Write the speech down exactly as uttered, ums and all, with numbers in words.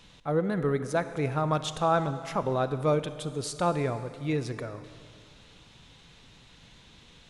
I remember exactly how much time and trouble I devoted to the study of it years ago.